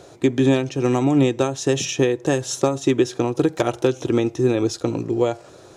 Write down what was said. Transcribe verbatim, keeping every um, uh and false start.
che bisogna lanciare una moneta, se esce testa si pescano tre carte, altrimenti se ne pescano due.